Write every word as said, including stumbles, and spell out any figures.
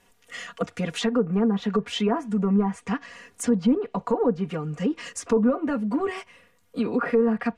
Od pierwszego dnia naszego przyjazdu do miasta co dzień około dziewiątej spogląda w górę i uchyla kapelusz.